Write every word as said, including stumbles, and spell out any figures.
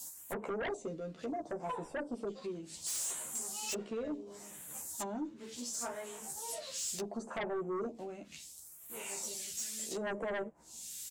Ok, ouais, c'est une primaire, c'est sûr qu'il faut prier. Ok. Hein? Beaucoup se travailler. Beaucoup se travailler, oui. Et l'intérêt.